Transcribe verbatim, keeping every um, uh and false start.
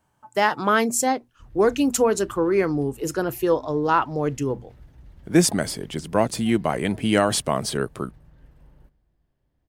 that mindset, working towards a career move is going to feel a lot more doable. This message is brought to you by N P R sponsor Purdue.